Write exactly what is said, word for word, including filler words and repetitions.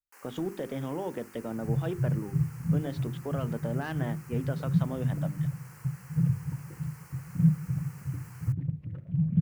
Kas uute tehnoloogiatega nagu Hyperloop õnnestuks korraldada Lääne- ja Ida-Saksamaa ühendamine?